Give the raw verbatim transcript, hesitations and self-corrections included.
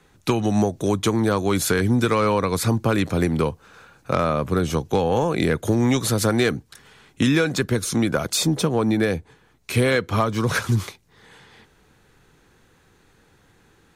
또 못 먹고 옷 정리하고 있어요. 힘들어요라고 삼팔이팔 님도 아, 보내주셨고, 예, 공육사사 님, 일 년째 백수입니다. 친척 언니네 개 봐주러 가는 게